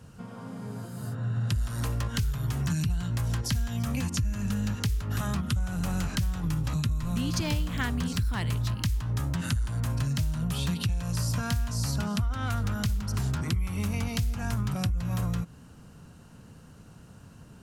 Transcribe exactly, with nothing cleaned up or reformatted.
دیجی حمید خارجی.